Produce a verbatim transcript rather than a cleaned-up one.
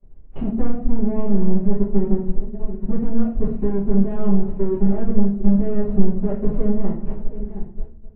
Effective warning inhibitors picking up the speed and down the speed and evidence embarrassment at the same